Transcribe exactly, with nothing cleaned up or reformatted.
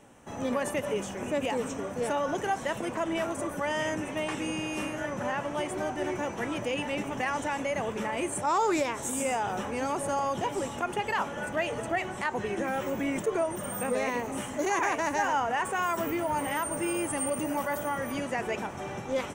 West fiftieth Street. fiftieth yeah. Street, yeah. So look it up. Definitely come here with some friends, maybe have a nice little dinner. Bring your date, maybe for Valentine's Day. That would be nice. Oh yes. Yeah. You know, so definitely come check it out. It's great. It's great. Applebee's. Applebee's to go. Yes. All right. So that's our review on Applebee's, and we'll do more restaurant reviews as they come. Yeah.